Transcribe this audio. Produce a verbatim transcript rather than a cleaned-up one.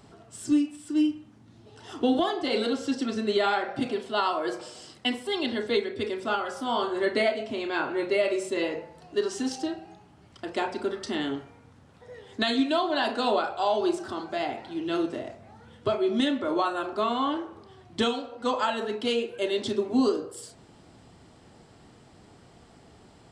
Sweet, sweet. Well, one day, little sister was in the yard picking flowers and singing her favorite picking flower song, and her daddy came out, and her daddy said, little sister, I've got to go to town. Now, you know when I go, I always come back. You know that. But remember, while I'm gone, don't go out of the gate and into the woods.